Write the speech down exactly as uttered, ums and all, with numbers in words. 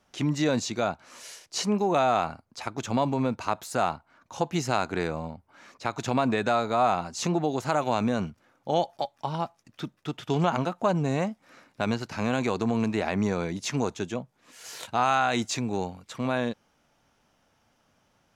김지연 씨가 친구가 자꾸 저만 보면 밥 사, 커피 사 그래요. 자꾸 저만 내다가 친구 보고 사라고 하면 어, 어, 아, 도, 도, 돈을 안 갖고 왔네? 라면서 당연하게 얻어먹는데 얄미워요. 이 친구 어쩌죠? 아, 이 친구 정말